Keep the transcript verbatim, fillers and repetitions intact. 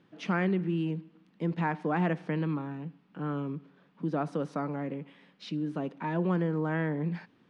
trying to be impactful. I had a friend of mine um, who's also a songwriter. She was like, I want to learn